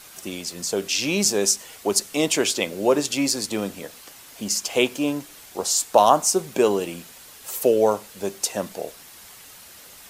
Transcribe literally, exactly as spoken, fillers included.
these. And so Jesus, what's interesting, what is Jesus doing here? He's taking responsibility for the temple.